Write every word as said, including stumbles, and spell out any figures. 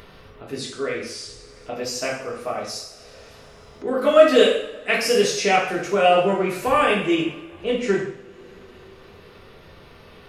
of his grace, of his sacrifice. We're going to Exodus chapter twelve, where we find the intro